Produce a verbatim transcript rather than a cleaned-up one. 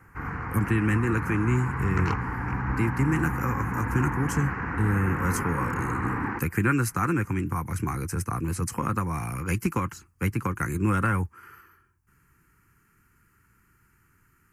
Om det er en mandlig eller kvindelig, øh, det, det er mænd og, og, og kvinder gode til. Øh, og jeg tror, øh, da kvinderne startede med at komme ind på arbejdsmarkedet til at starte med, så tror jeg, at der var rigtig godt, rigtig godt gang i det. Nu er der jo